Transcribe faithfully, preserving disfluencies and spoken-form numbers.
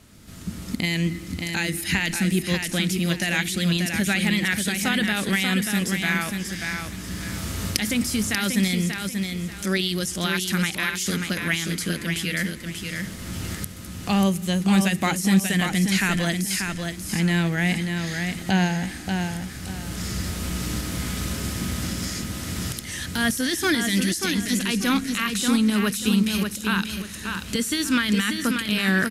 And, and I've had some I've people had explain some to me what that actually means, because I hadn't actually thought about RAM since about, I think two thousand three was the last time I actually put RAM into a computer. All of the ones I've bought since then have been tablets. I know, right? I know, right? Uh, uh, Uh, so this one is uh, so interesting because I don't actually know what's being picked up. This is my MacBook Air